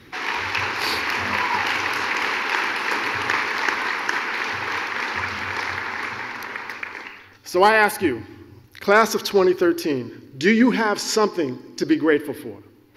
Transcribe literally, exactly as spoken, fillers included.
So I ask you, class of twenty thirteen, do you have something to be grateful for?